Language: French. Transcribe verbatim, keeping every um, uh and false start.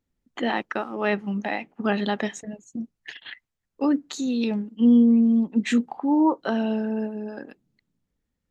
D'accord, ouais, bon, ben, courage à la personne aussi. Ok, hum, du coup, euh,